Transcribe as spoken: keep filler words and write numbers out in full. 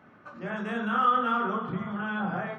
ਕਹਿੰਦੇ ਨਾ ਨਾ ਰੋਟੀ ਬਣਾ ਹੈ